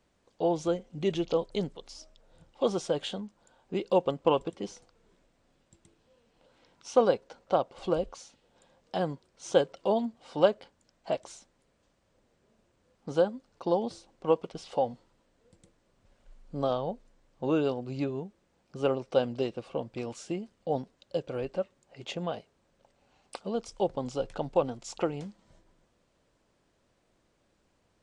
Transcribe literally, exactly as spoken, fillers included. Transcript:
of the digital inputs. For the section, we open Properties, select Tab Flags, and set on Flag Hex. Then close Properties form. Now we will view the real-time data from P L C on operator H M I. Let's open the component screen.